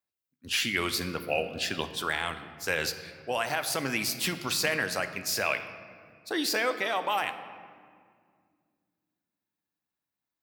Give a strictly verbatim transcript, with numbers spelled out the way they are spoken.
And she goes in the vault and she looks around and says, well, I have some of these two percenters I can sell you. So you say, okay, I'll buy them.